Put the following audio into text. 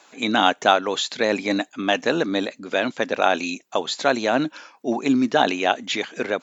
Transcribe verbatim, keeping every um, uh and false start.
ingħata l-Australian Medal mill-Gvern Federali Awstraljan u l-midalja ġie